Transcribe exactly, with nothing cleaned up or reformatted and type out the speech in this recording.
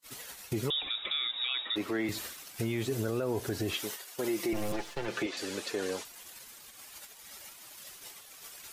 Use degrees and use it in the lower position when you're dealing with thinner pieces of material.